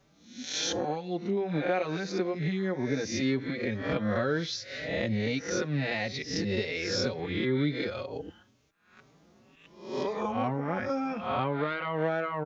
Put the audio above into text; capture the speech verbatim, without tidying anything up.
Scroll through them. We got a list of them here. We're going to see if we can converse and make some magic today. So here we go. All right. All right, all right, all right.